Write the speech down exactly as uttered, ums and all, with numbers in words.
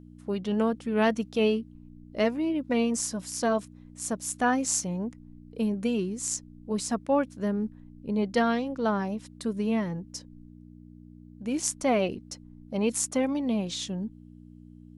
if we do not eradicate every remains of self-subsisting in these, we support them in a dying life to the end. This state and its termination